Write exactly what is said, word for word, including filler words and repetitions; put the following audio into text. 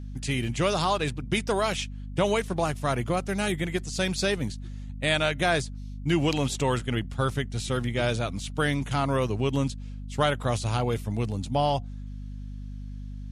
Guaranteed. Enjoy the holidays, but beat the rush. Don't wait for Black Friday. Go out there now. You're going to get the same savings. And, uh, guys, new Woodlands store is going to be perfect to serve you guys out in Spring, Conroe, the Woodlands. It's right across the highway from Woodlands Mall.